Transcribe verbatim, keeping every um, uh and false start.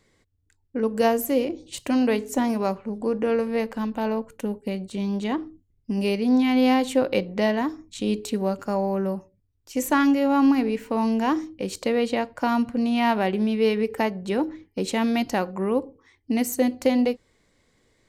Lugazi kitundu ekisangibwa ku luguudo oluva e Kampala okutuuka e Jinja ng'erinnya lyakyo eddala kiyitibwa Kawolo. Kisangibwamu ebifo nga ekitebe kya kkampuni y'abalimi b'ebikajjo ekya Meta Group ne ssettendekero